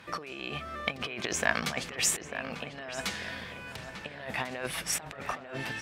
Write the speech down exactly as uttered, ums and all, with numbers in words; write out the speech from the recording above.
engages them, like they're sitting in a in a kind of separate kind of